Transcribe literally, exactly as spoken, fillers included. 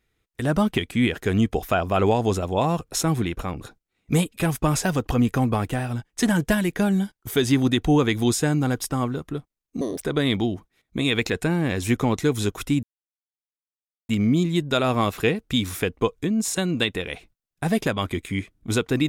La Banque Q est reconnue pour faire valoir vos avoirs sans vous les prendre. Mais quand vous pensez à votre premier compte bancaire, tu sais, dans le temps à l'école, là, vous faisiez vos dépôts avec vos scènes dans la petite enveloppe. Là. C'était bien beau. Mais avec le temps, ce vieux compte-là vous a coûté des milliers de dollars en frais, puis vous ne faites pas une scène d'intérêt. Avec la Banque Q, vous obtenez